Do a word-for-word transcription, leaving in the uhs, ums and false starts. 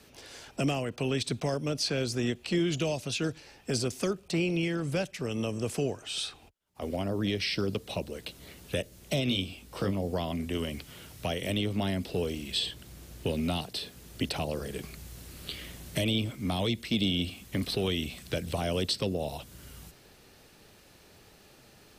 The Maui Police Department says the accused officer is a thirteen-year veteran of the force. I want to reassure the public that any criminal wrongdoing by any of my employees will not be tolerated. Any Maui P D employee that violates the law